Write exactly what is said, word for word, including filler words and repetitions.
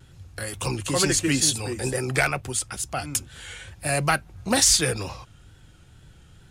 uh, communication, communication space, space. No, and then Ghana Post as part. Mm. Uh, but Mestre no.